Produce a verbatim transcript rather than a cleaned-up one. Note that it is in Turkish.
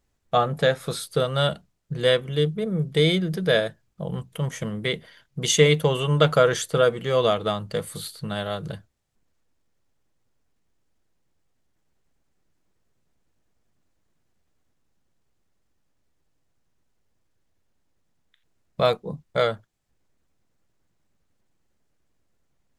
Antep fıstığını leblebi mi değildi de unuttum şimdi. Bir, bir şey tozunu da karıştırabiliyorlardı Antep fıstığını herhalde. Bak bu. Evet.